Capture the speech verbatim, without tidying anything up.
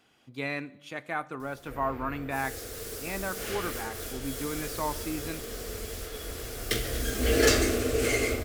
Again, check out the rest of our running backs and our quarterbacks. We'll be doing this all season.